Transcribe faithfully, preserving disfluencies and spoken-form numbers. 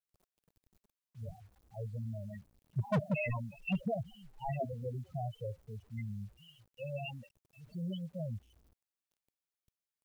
Yeah, I was in a moment. um, I had to really process this news. And it's a real thing.